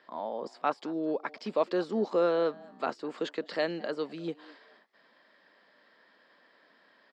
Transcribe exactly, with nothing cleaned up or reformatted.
aus? Warst du aktiv auf der Suche? Warst du frisch getrennt? Also wie